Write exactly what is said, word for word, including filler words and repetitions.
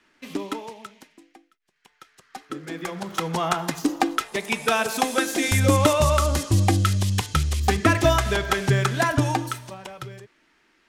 Me dio mucho más que quitar su vestido. Se encargó de prender la luz.